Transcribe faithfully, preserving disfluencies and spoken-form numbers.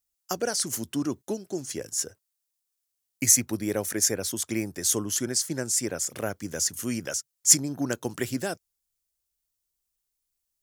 abra su futuro con confianza. Y si pudiera ofrecer a sus clientes soluciones financieras rápidas y fluidas, sin ninguna complejidad,